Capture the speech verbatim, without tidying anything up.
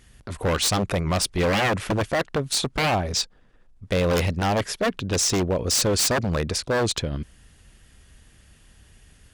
Of course, something must be allowed for the effect of surprise. Bailey had not expected to see what was so suddenly disclosed to him.